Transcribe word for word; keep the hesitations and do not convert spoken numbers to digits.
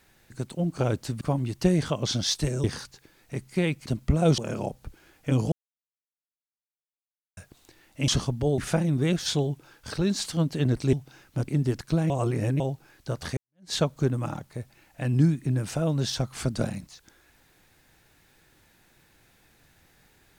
Het onkruid kwam je tegen als een steellicht. Ik keek een pluizel erop. En rond in zijn gebol fijn weefsel, glinsterend in het licht, maar in dit kleine alleen dat geen mens zou kunnen maken en nu in een vuilniszak verdwijnt.